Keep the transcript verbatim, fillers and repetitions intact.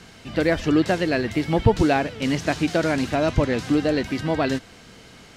Victoria absoluta del atletismo popular en esta cita organizada por el Club de Atletismo Valencia.